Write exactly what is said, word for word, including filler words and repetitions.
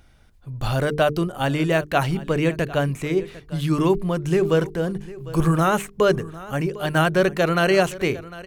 भारतातून आलेल्या काही पर्यटकांचे युरोपमधले वर्तन घृणास्पद आणि अनादर करणारे असते.